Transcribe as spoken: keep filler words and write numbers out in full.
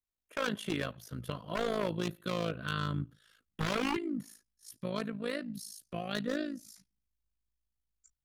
Try and cheer up some time. Oh, we've got um, bones, spider webs, spiders.